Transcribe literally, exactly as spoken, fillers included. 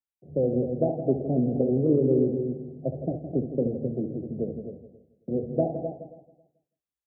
So that becomes a really attractive thing for people to do. That